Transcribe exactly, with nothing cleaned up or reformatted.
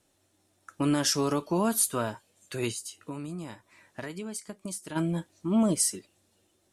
У нашего руководства, то есть у меня, родилась, как ни странно, мысль.